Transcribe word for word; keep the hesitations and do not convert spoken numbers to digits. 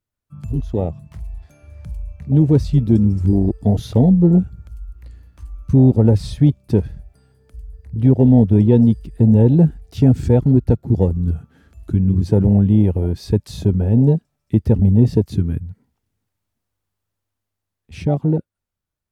Bonsoir. Nous voici de nouveau ensemble pour la suite du roman de Yannick Haenel, Tiens ferme ta couronne, que nous allons lire cette semaine et terminer cette semaine. Charles